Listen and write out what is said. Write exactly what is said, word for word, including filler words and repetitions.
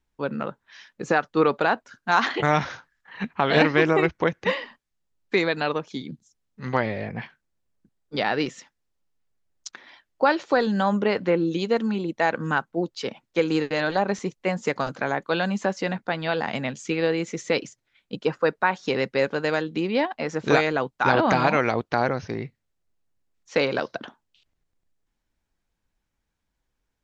Bueno, no, ese es Arturo Prat. Ah, Ah, a ver, ve la respuesta. sí, Bernardo Higgins. Bueno, Ya dice. ¿Cuál fue el nombre del líder militar mapuche que lideró la resistencia contra la colonización española en el siglo dieciséis y que fue paje de Pedro de Valdivia? Ese la, fue Lautaro, ¿o Lautaro, no? Lautaro, sí. Sí, Lautaro.